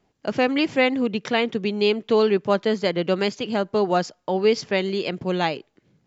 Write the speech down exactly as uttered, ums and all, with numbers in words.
A family friend who declined to be named told reporters that the domestic helper was always friendly and polite.